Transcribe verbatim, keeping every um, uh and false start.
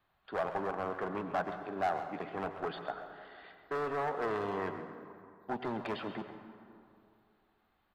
Tú al gobierno del Kremlin va en la dirección opuesta. Pero eh, Putin, que es un tipo